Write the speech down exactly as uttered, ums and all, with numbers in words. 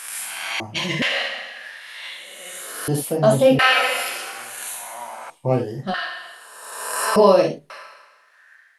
実際に。正解。はい。はい。